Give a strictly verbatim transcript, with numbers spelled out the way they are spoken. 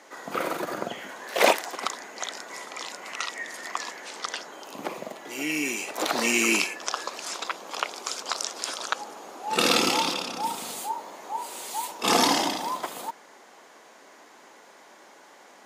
Nee, nee.